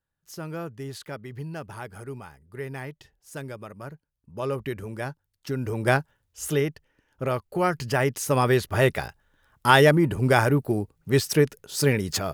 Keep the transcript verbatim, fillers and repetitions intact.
सँग देशका विभिन्न भागहरूमा ग्रेनाइट, सङ्गमरमर, बलौटे ढुङ्गा, चुनढुङ्गा, स्लेट र क्वार्टजाइट समावेश भएका आयामी ढुङ्गाहरूको विस्तृत श्रेणी छ।